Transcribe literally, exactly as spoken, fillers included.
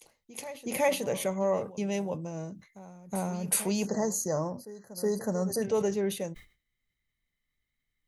一开始的时候，因为我们呃厨艺不太行，所以可能最多的就是选